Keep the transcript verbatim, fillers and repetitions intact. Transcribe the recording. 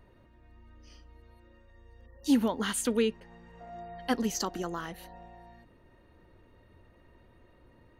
You won't last a week. At least I'll be alive.